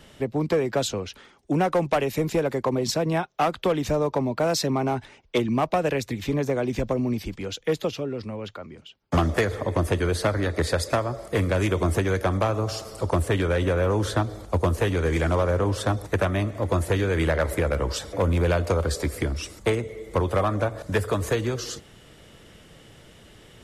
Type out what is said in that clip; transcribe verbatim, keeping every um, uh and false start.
Repunte de casos. Una comparecencia en la que Comesaña ha actualizado como cada semana el mapa de restricciones de Galicia por municipios. Estos son los nuevos cambios. Manter o Concello de Sarria, que xa estaba, engadir o Concello de Cambados, o Concello da Illa de Arousa, o Concello de Vilanova de Arousa e tamén o Concello de Vilagarcía de Arousa, o nivel alto de restriccións. E, por outra banda, dez concellos